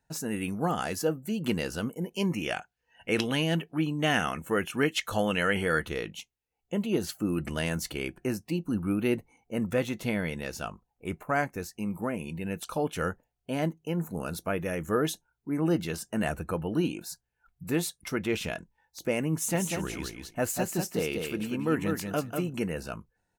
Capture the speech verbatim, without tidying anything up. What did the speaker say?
fascinating rise of veganism in India, a land renowned for its rich culinary heritage. India's food landscape is deeply rooted in vegetarianism, a practice ingrained in its culture and influenced by diverse religious and ethical beliefs. This tradition, spanning centuries, centuries has set has the stage, stage for the emergence, emergence of, of veganism,